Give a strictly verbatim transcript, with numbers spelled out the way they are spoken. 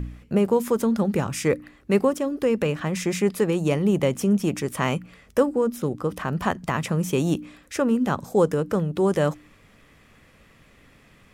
美国副总统表示，美国将对北韩实施最为严厉的经济制裁。德国阻隔谈判达成协议，社民党获得更多的